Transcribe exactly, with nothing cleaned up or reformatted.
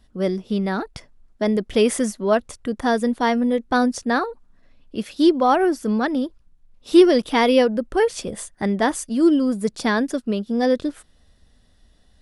Will he not? When the place is worth two thousand five hundred pounds now, if he borrows the money, he will carry out the purchase, and thus you lose the chance of making a little